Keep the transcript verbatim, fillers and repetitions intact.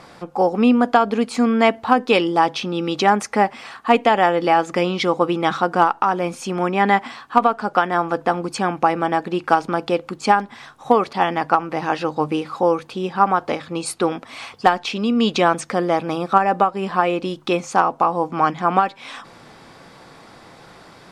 Կողմի մտադրությունն է փակել Լաչինի միջանցքը, հայտարարել է ազգային ժողովի նախագահ Ալեն Սիմոնյանը հավաքական անվտանգության պայմանագրի կազմակերպության խորհրդարանական վեհաժողովի խորհրդի համատեղ նիստում։ Լաչինի միջանցքը Լեռնային Ղարաբաղի հայերի կենսապահովման համար